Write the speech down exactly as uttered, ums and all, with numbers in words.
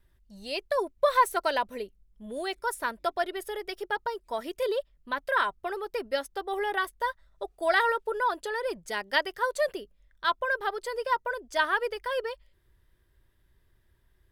ୟେ ତ ଉପହାସ କଲା ଭଳି! ମୁଁ ଏକ ଶାନ୍ତ ପରିବେଶରେ ଦେଖିବା ପାଇଁ କହିଥିଲି, ମାତ୍ର ଆପଣ ମୋତେ ବ୍ୟସ୍ତବହୁଳ ରାସ୍ତା ଓ କୋଳାହଳପୂର୍ଣ୍ଣ ଅଞ୍ଚଳରେ ଜାଗା ଦେଖାଉଛନ୍ତି। ଆପଣ ଭାବୁଛନ୍ତି କି ଆପଣ ଯାହା ବି ଦେଖାଇବେ